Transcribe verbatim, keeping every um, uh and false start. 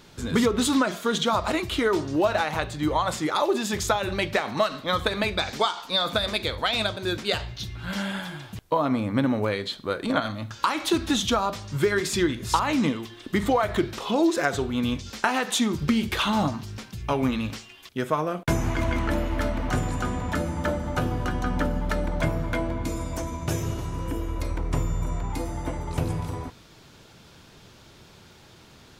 But yo, this was my first job. I didn't care what I had to do, honestly. I was just excited to make that money. You know what I'm saying? Make that guap. You know what I'm saying? Make it rain up in this, yeah. Well, I mean, minimum wage, but you know what I mean. I took this job very serious. I knew before I could pose as a weenie, I had to become a weenie. You follow?